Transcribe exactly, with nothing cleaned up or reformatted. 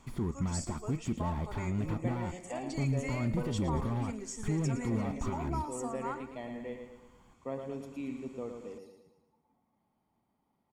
พิสูจน์มาจากวิกฤตหลายๆครั้งนะครับว่าองค์กรที่จะอยู่รอดเคลื่อนตัวผ่าน